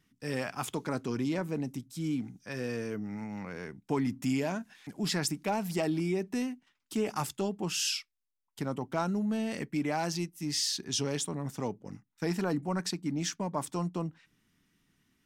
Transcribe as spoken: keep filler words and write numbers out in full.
ε, αυτοκρατορία, βενετική ε, ε, πολιτεία, ουσιαστικά διαλύεται και αυτό, όπως και να το κάνουμε, επηρεάζει τις ζωές των ανθρώπων. Θα ήθελα λοιπόν να ξεκινήσουμε από αυτόν τον